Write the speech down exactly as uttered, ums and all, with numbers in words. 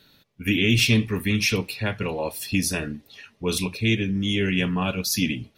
The ancient provincial capital of Hizen was located near Yamato City.